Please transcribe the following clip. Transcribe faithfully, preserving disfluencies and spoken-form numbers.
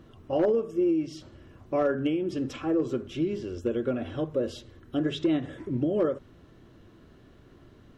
All of these are names and titles of Jesus that are going to help us understand more of